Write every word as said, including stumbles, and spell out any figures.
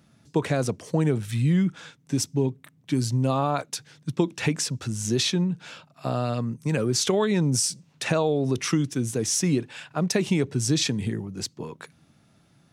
book has a point of view. This book does not, this book takes a position. Um, you know, historians tell the truth as they see it. I'm taking a position here with this book.